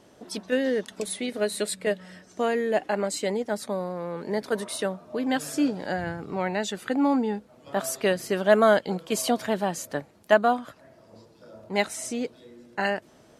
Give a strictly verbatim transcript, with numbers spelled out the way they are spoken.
Un petit peu poursuivre sur ce que Paul a mentionné dans son introduction. Oui, merci, euh, Morna. Je ferai de mon mieux parce que c'est vraiment une question très vaste. D'abord, merci à